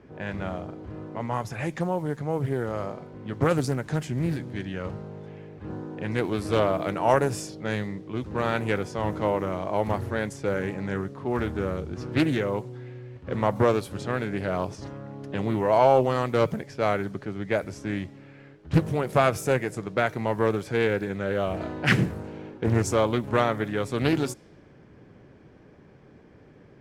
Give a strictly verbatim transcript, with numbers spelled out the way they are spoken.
And uh, my mom said, hey, come over here, come over here. Uh, your brother's in a country music video. And it was uh, an artist named Luke Bryan. He had a song called uh, All My Friends Say, and they recorded uh, this video at my brother's fraternity house. And we were all wound up and excited because we got to see two point five seconds of the back of my brother's head in a uh, in this uh, Luke Bryan video. So needless